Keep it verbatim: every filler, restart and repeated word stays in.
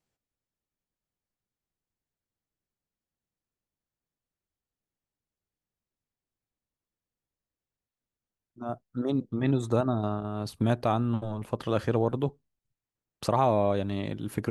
لا، مين مينوس ده انا سمعت عنه الفترة الأخيرة برضه. بصراحة يعني الفكرة